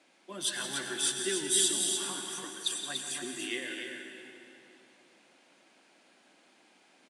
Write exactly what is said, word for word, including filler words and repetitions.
Was, however, still so hot from its flight through the air.